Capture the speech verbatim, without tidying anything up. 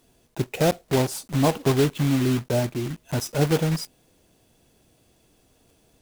The cap was not originally baggy, as evidenced